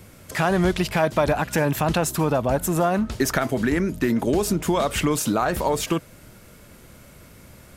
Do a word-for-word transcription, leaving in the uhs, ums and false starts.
Keine Möglichkeit, bei der aktuellen Fantas-Tour dabei zu sein? Ist kein Problem. Den großen Tourabschluss live aus Stuttgart